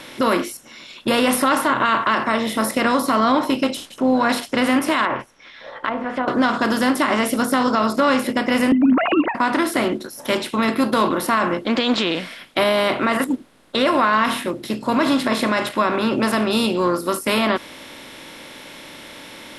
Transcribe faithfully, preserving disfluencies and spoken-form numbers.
dois. E aí é só essa, a, a parte da churrasqueira ou o salão fica tipo, acho que trezentos reais. Aí se você, não, fica duzentos reais. Aí se você alugar os dois, fica trezentos, quatrocentos, que é tipo meio que o dobro, sabe? Entendi. É, mas assim, eu acho que como a gente vai chamar, tipo, ami- meus amigos, você, né?